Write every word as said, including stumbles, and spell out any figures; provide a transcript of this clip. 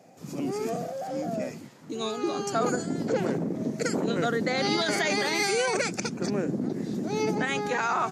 Let me see. Okay. You gonna, you gonna tell her? Come here. You gonna go to daddy? You gonna say thank you? Come here. Thank y'all.